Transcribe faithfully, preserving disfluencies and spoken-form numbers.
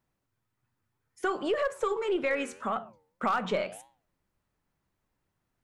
So you have so many various pro projects.